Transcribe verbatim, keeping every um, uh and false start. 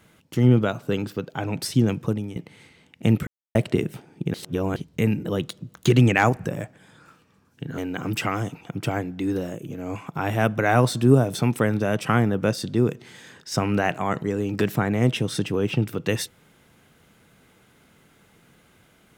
dream about things, but I don't see them putting it in perspective, you know, and like getting it out there, you know, and I'm trying, I'm trying to do that, you know, I have, but I also do have some friends that are trying their best to do it. Some that aren't really in good financial situations, but they're